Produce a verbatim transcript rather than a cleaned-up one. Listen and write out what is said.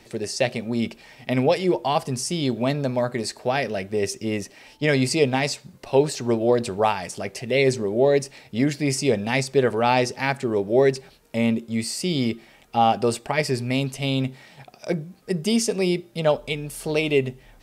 for the second week. And what you often see when the market is quiet like this is, you know, you see a nice post rewards rise. Like today is rewards. You usually see a nice bit of rise after rewards, and you see uh, those prices maintain a, a decently, you know, inflated